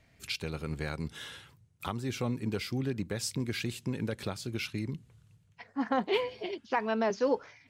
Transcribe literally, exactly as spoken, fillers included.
Schriftstellerin werden. Haben Sie schon in der Schule die besten Geschichten in der Klasse geschrieben? Sagen wir mal so,